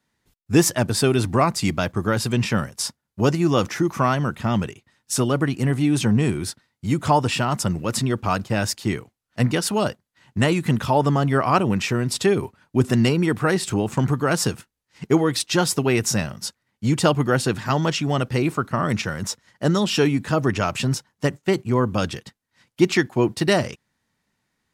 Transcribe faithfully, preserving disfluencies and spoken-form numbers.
This episode is brought to you by Progressive Insurance. Whether you love true crime or comedy, celebrity interviews or news, you call the shots on what's in your podcast queue. And guess what? Now you can call them on your auto insurance too with the Name Your Price tool from Progressive. It works just the way it sounds. You tell Progressive how much you want to pay for car insurance, and they'll show you coverage options that fit your budget. Get your quote today.